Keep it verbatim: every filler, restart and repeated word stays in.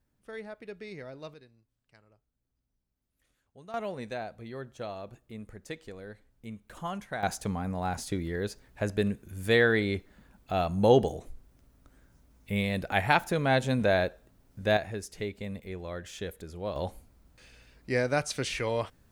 very happy to be here. I love it in Canada. Well, not only that, but your job in particular, in contrast to mine the last two years, has been very uh, mobile. And I have to imagine that that has taken a large shift as well. Yeah, that's for sure.